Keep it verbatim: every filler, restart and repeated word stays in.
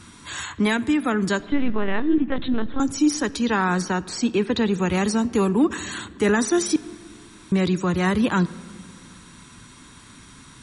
Ny ampy valonjato sy arivo ariary ny litatry ny lasantsy satria raha zato sy efatra arivo ariary zany teo aloha dia lasa sy arivo ariary